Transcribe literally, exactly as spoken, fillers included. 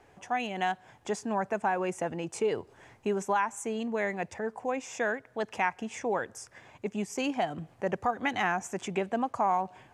Triana, just north of Highway seventy-two. He was last seen wearing a turquoise shirt with khaki shorts. If you see him, the department asks that you give them a call